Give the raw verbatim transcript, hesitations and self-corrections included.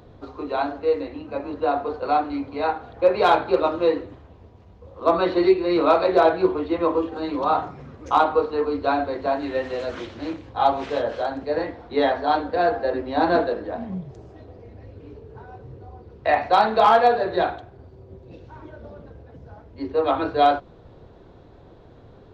उसको जानते नहीं, कभी उसने आपको सलाम नहीं किया, कभी आपके गम में गम में शरीक नहीं हुआ, कभी आपकी खुशी में खुश नहीं हुआ, आपको उससे कोई जान पहचान ही रह देना कुछ नहीं, आप उसे एहसान करें। ये एहसान का दरमियाना दर्जा है, एहसान का आला दर्जा जिस पर मोहम्मद